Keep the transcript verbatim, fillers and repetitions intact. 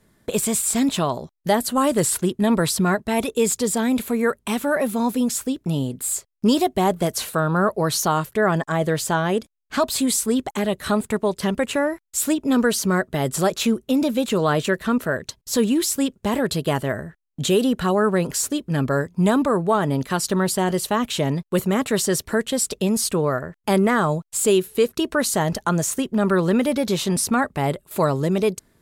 is essential. That's why the Sleep Number Smart Bed is designed for your ever-evolving sleep needs. Need a bed that's firmer or softer on either side? Helps you sleep at a comfortable temperature? Sleep Number Smart Beds let you individualize your comfort, so you sleep better together. J D Power ranks Sleep Number number one in customer satisfaction with mattresses purchased in-store. And now, save fifty percent on the Sleep Number Limited Edition Smart Bed for a limited